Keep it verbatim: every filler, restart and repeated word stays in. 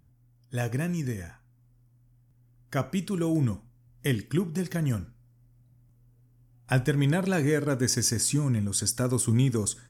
La gran idea. Capítulo uno. El Club del Cañón. Al terminar la Guerra de Secesión en los Estados Unidos,